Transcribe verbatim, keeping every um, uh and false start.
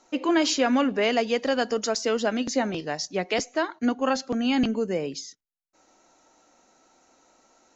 Ell coneixia molt bé la lletra de tots els seus amics i amigues, i aquesta no corresponia a ningú d'ells.